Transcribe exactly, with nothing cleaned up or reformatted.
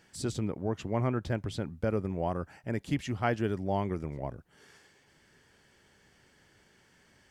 system that works one hundred ten percent better than water, and it keeps you hydrated longer than water.